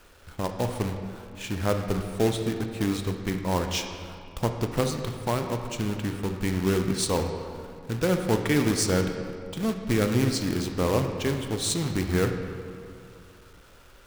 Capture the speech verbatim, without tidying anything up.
How often she had been falsely accused of being arch, thought the present a fine opportunity for being really so, and therefore gaily said, "Do not be uneasy, Isabella, James will soon be here."